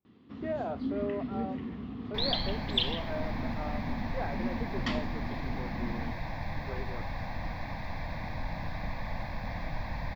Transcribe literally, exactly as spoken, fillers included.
Yeah, so um, so yeah, thank you. And um, yeah, I mean, I think there's all sorts of people doing great work